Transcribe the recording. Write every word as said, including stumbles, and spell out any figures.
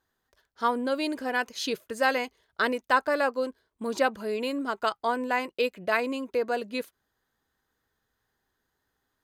हांव नवीन घरांत शिफ्ट जालें आनी ताका लागून म्हज्या भयणीन म्हाका ऑनलायन एक डायनींग टेबल गिफ्ट